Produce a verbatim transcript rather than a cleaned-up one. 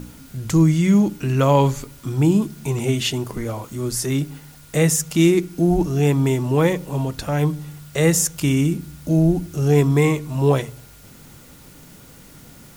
Do you love me in Haitian Creole? You will say, est-ce que ou reme moi? One more time. Est-ce que ou reme moi?